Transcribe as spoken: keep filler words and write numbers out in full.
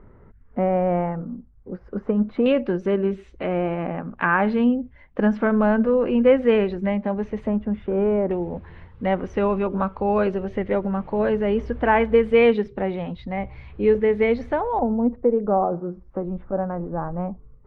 é, os, os sentidos, eles é, agem transformando em desejos, né? Então você sente um cheiro, né? Você ouve alguma coisa, você vê alguma coisa, isso traz desejos pra gente, né? E os desejos são muito perigosos, se a gente for analisar, né?